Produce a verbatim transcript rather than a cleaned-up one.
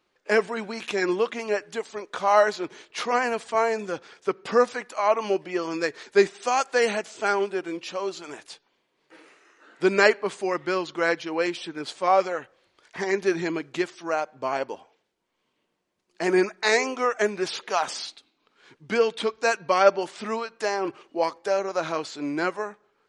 every weekend looking at different cars and trying to find the, the perfect automobile. And they, they thought they had found it and chosen it. The night before Bill's graduation, his father handed him a gift-wrapped Bible. And in anger and disgust, Bill took that Bible, threw it down, walked out of the house, and never